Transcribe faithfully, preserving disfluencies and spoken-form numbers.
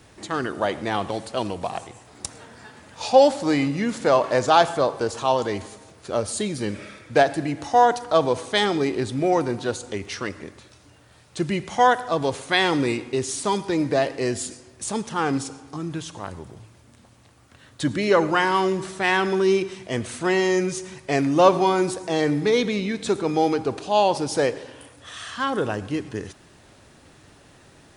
Turn it right now. Don't tell nobody. Hopefully you felt, as I felt this holiday uh, season, that to be part of a family is more than just a trinket. To be part of a family is something that is sometimes indescribable. To be around family and friends and loved ones, and maybe you took a moment to pause and say, how did I get this?